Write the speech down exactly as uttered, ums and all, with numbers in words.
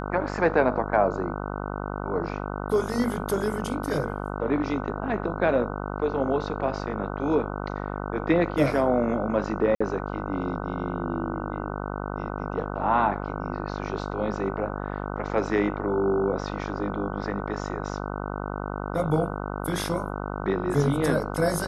Que hora você vai estar na tua casa aí, hoje? Tô livre, tô livre o dia inteiro. Tô livre o dia inteiro. Ah, então, cara, depois do almoço eu passo aí na tua. Eu tenho aqui é. já um, umas ideias aqui de, de, de, de ataque, de sugestões aí pra, pra fazer aí pro, as fichas aí do, dos N P Cs. Tá bom, fechou. Belezinha? Tra, traz